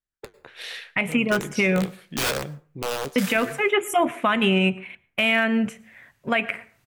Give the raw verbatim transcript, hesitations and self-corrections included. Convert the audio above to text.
I see those Okay, too. stuff. Yeah, no, The it's jokes true. are just so funny and like